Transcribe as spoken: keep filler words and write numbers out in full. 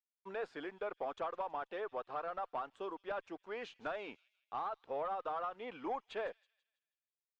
તમને સિલિન્ડર પહોંચાડવા માટે વધારાના પાંચસો રૂપિયા ચૂકવીશ નહીં. આ થોડા દાડાની લૂંટ છે.